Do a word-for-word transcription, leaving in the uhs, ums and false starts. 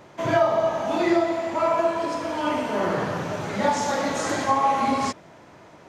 Bill, William Robert is the money burner. Yes, I can say all these.